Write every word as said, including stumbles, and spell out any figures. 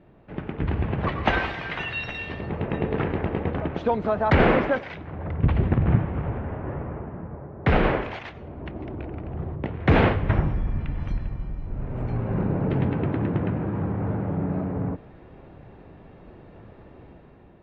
Sturmsoldat vernichtet.